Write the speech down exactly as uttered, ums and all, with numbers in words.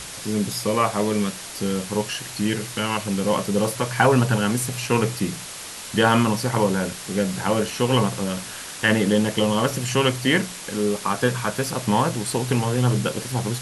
التزم بالصلاة، حاول ما تخرجش كتير، فاهم؟ عشان ده وقت دراستك. حاول ما تنغمسش في الشغل كتير، دي اهم نصيحة بقولها لك بجد. حاول الشغل ما ت- يعني لانك لو انغمست في الشغل كتير ال- هت- هتسقط مواد، وسقوط المواد هنا بت- بتدفع فلوس